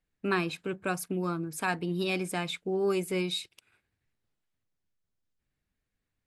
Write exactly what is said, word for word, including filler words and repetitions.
mais para o próximo ano, sabe, em realizar as coisas.